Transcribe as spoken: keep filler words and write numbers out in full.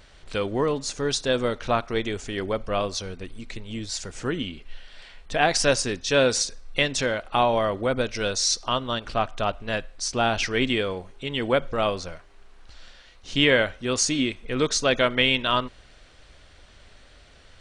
the world's first ever clock radio for your web browser that you can use for free. To access it, just enter our web address onlineclock dot net slash radio in your web browser. Here you'll see it looks like our main on